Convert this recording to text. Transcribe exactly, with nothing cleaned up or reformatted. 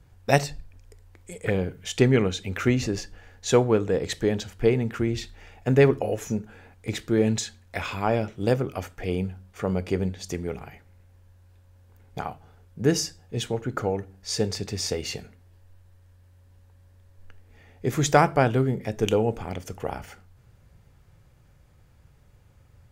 that uh, stimulus increases, so will the experience of pain increase, and they will often experience a higher level of pain from a given stimuli. Now, this is what we call sensitization. If we start by looking at the lower part of the graph,